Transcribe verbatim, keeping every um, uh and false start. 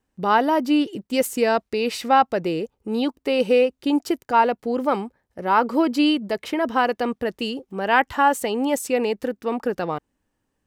बालाजी इत्यस्य पेश्वा पदे नियुक्तेः किञ्चित्कालपूर्वं, राघोजी दक्षिणभारतं प्रति मराठा सैन्यस्य नेतृत्वं कृतवान्।